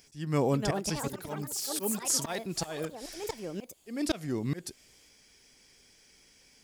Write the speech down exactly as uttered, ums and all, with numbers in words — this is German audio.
Liebe und genau, herzlich und willkommen zum zweiten Teil im Interview mit, im Interview mit